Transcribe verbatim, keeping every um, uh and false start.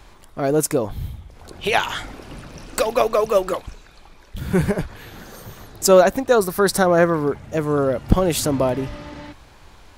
Alright, let's go. Yeah! Go, go, go, go, go! So I think that was the first time I ever ever punished somebody.